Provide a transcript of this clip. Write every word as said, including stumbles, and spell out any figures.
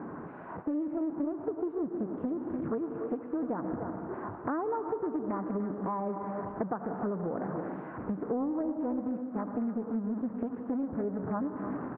So you can make decisions to keep, tweak, fix or jump. I like to think of marketing as a bucket full of water. There's always going to be something that you need to fix and improve upon.